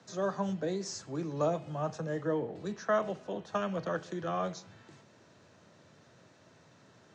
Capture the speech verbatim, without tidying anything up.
This is our home base. We love Montenegro. We travel full time with our two dogs.